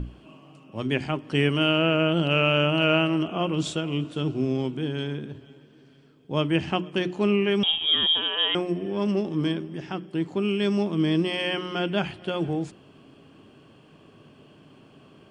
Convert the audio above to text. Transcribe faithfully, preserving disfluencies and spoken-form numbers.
وبحق من أرسلته به وبحق كل ومؤمن بحق كل مؤمن مدحته